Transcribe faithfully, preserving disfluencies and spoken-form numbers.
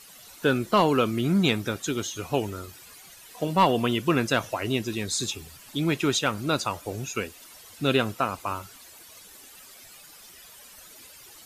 等到了明年的这个时候呢，恐怕我们也不能再怀念这件事情，因为就像那场洪水，那辆大巴，